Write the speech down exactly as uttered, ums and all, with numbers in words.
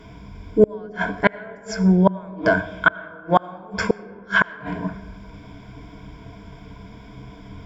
What else would I want to have?